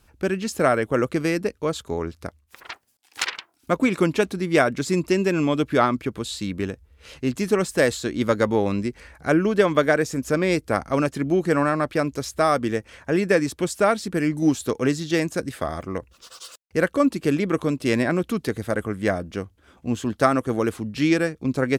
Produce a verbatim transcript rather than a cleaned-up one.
per registrare quello che vede o ascolta. Ma qui il concetto di viaggio si intende nel modo più ampio possibile. Il titolo stesso, I Vagabondi, allude a un vagare senza meta, a una tribù che non ha una pianta stabile, all'idea di spostarsi per il gusto o l'esigenza di farlo. I racconti che il libro contiene hanno tutti a che fare col viaggio. Un sultano che vuole fuggire, un traghetto